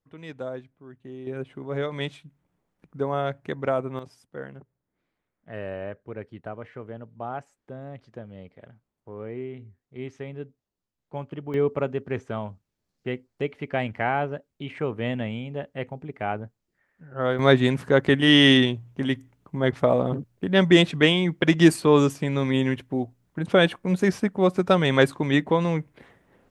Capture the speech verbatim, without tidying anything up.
oportunidade, porque a chuva realmente deu uma quebrada nas nossas pernas. É, por aqui tava chovendo bastante também, cara. Foi. Isso ainda contribuiu para a depressão. Ter ter que ficar em casa e chovendo ainda é complicado. Eu imagino ficar aquele, aquele, como é que fala? Aquele ambiente bem preguiçoso, assim, no mínimo, tipo, principalmente, não sei se com você também, mas comigo, quando